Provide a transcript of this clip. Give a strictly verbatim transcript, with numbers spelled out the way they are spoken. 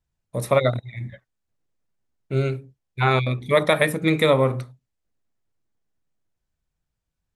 واتفرج على حاجة. امم انا اتفرجت على حته اتنين كده برضه.